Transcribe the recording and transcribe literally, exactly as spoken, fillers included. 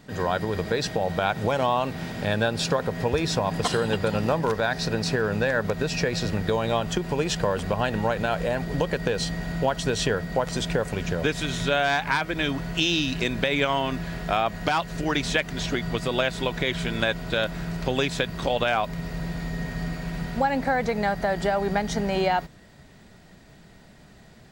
Driver with a baseball bat went on and then struck a police officer, and there have been a number of accidents here and there, but this chase has been going on. Two police cars behind him right now, and look at this. Watch this here. Watch this carefully, Joe. This is uh, Avenue E in Bayonne. Uh, about forty-second Street was the last location that uh, police had called out. One encouraging note, though, Joe, we mentioned the uh